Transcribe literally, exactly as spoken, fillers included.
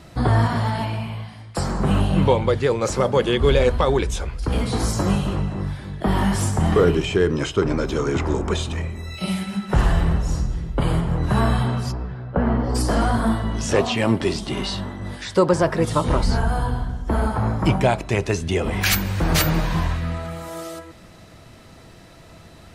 Бомбодел на свободе и гуляет по улицам. Пообещай мне, что не наделаешь глупостей. Зачем ты здесь? Чтобы закрыть вопрос. И как ты это сделаешь?